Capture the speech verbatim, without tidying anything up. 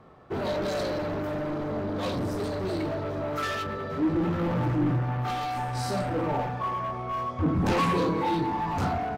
Simplement,